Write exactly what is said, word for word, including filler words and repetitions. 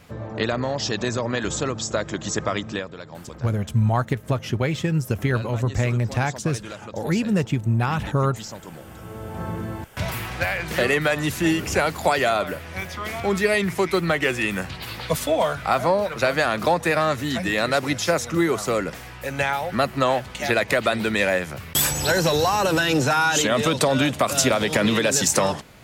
Et la Manche est désormais le seul obstacle qui sépare Hitler de la Grande-Bretagne. Whether it's market fluctuations, the fear of overpaying in taxes, or even that you've not heard. Elle est magnifique, c'est incroyable. On dirait une photo de magazine. Avant, j'avais un grand terrain vide et un abri de chasse cloué au sol. Maintenant, j'ai la cabane de mes rêves. C'est un peu tendu de partir avec un nouvel assistant.